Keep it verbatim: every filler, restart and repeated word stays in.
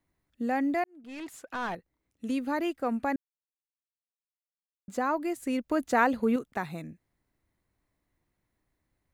London guilds ᱟᱨ ᱞᱤᱵᱷᱟᱨᱤ ᱠᱳᱢᱯᱟᱱᱤ ᱡᱟᱣᱜᱮ ᱥᱤᱨᱯᱟᱹ ᱪᱟᱞ ᱦᱩᱭᱩᱜ ᱛᱟᱦᱮᱱ ᱾